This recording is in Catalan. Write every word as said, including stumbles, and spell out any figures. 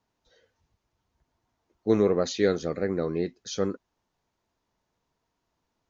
Conurbacions al Regne Unit són